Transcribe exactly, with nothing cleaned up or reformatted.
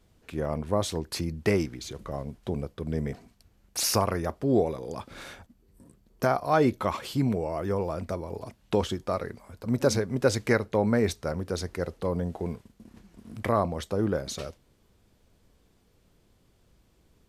on Russell T. Davies, joka on tunnettu nimi sarjapuolella. Tämä aika himoaa jollain tavalla tositarinoita. Mitä se, mitä se kertoo meistä ja mitä se kertoo niin kuin draamoista yleensä?